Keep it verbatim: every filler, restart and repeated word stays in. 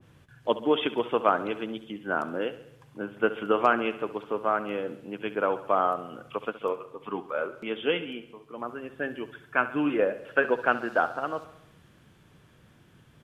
Odbyło się głosowanie, wyniki znamy. Zdecydowanie to głosowanie wygrał pan profesor Wróbel. Jeżeli to zgromadzenie sędziów wskazuje swego kandydata, no